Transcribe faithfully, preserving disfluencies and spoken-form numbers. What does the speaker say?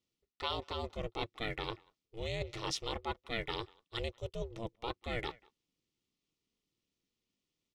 काव काव करपाक कळटा, वोयेक घास मारपाक कळटा आनी कुतूक भोंकपाक कळटा.